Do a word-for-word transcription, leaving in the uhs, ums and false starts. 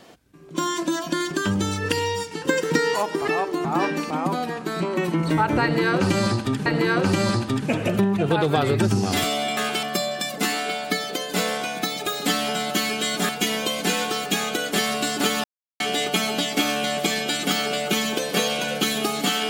Opa, opa, opa, opa. Batalhos, batalhos. Εγώ το βάζω, δεν θυμάμαι.